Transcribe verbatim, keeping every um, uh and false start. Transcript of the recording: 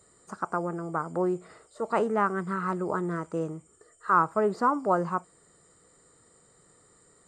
sa katawan ng baboy. So, kailangan hahaluan natin. Ha, for example, ha,